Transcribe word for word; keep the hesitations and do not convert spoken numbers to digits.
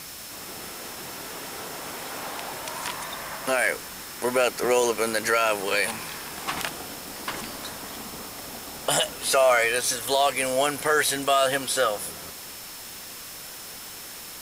Alright, we're about to roll up in the driveway. Sorry, this is vlogging one person by himself.